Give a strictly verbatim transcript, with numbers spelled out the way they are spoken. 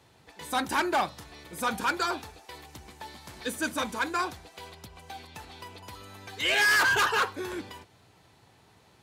Santander! Santander? Ist das Santander? Ja!